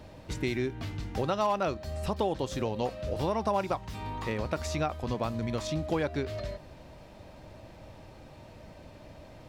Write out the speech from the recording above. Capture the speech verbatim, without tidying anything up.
している女川ナウ佐藤俊郎の大人のたまり場、えー、私がこの番組の進行役